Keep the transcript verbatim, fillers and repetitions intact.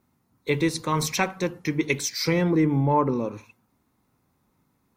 It is constructed to be extremely modular.